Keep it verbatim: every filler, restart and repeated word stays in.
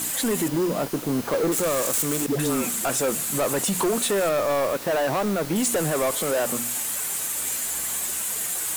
sådan i dit liv, altså dine forældre og familie, sådan, altså var, var de gode til at, at, at tage dig i hånden og vise den her voksenverden?